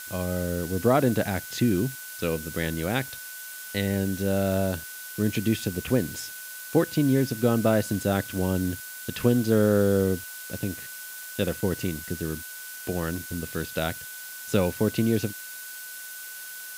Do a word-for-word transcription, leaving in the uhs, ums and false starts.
are we're brought into Act Two, so of the brand new act, and uh, we're introduced to the twins. Fourteen years have gone by since Act One. The twins are, I think, yeah, they're fourteen because they were born in the first act. So fourteen years have